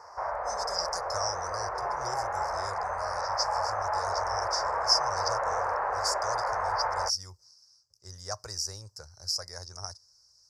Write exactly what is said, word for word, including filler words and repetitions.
A vida tem que ter calma, né? Todo novo governo, né? A gente vive uma guerra de narrativa. Isso não é de agora, né? Historicamente, o Brasil, ele apresenta essa guerra de narrativa.